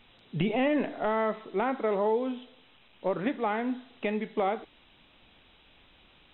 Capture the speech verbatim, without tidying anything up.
The end of lateral hose or lip lines can be plugged